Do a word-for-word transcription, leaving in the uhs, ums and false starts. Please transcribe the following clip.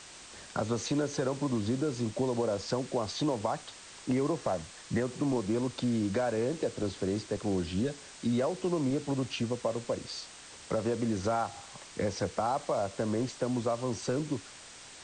As vacinas serão produzidas em colaboração com a Sinovac e Eurofarm, dentro do modelo que garante a transferência de tecnologia e autonomia produtiva para o país. Para viabilizar essa etapa, também estamos avançando